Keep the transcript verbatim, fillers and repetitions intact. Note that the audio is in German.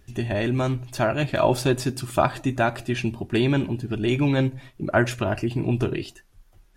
Heilmann zahlreiche Aufsätze zu fachdidaktischen Problemen und Überlegungen im altsprachlichen Unterricht.